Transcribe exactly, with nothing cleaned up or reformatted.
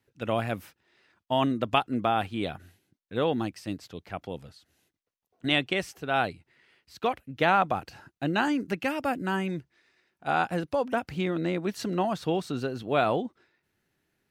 that I have on the button bar here. It all makes sense to a couple of us. Now, guest today, Scott Garbutt. A name, the Garbutt name uh, has bobbed up here and there with some nice horses as well.